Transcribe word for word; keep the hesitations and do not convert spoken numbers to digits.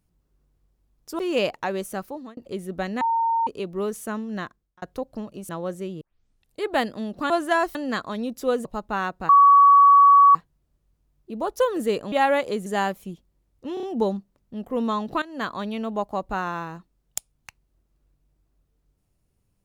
To yɛ awesafo hɔn edzibana ebrosam na atoko is na wɔdze yɛ. Iben nkwan toza na ɔnye toza papaapa. Ibotom dze biara edziafi. Mbom, nkruma nkwan na ɔnye no bɔkɔ paa.